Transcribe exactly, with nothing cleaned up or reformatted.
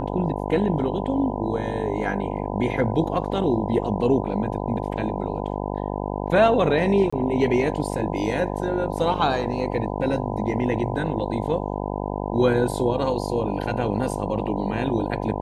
تكون بتتكلم بلغتهم، ويعني بيحبوك اكتر وبيقدروك لما انت تكون بتتكلم بلغتهم. فوراني من ايجابيات والسلبيات. بصراحه يعني هي كانت بلد جميله جدا ولطيفه، وصورها والصور اللي خدها وناسها برضو جمال، والاكل